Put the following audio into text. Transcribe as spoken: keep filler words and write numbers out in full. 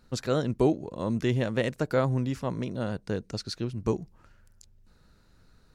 har skrevet en bog om det her. Hvad er det, der gør, at hun ligefrem mener, at der skal skrives en bog?